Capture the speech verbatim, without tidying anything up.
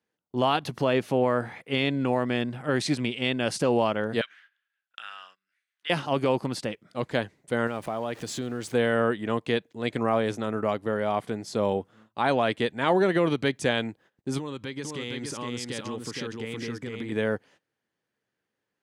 lot to play for in Norman, or excuse me, in uh, Stillwater. Yep. Um, yeah, I'll go Oklahoma State. Okay, fair enough. I like the Sooners there. You don't get Lincoln Riley as an underdog very often, so I like it. Now we're going to go to the Big Ten. This is one of the biggest, games, the biggest on, games the on the schedule on the for schedule. Game day is going to be there.